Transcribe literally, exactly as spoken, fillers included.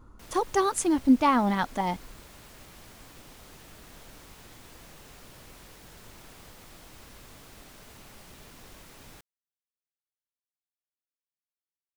Stop dancing up and down out there.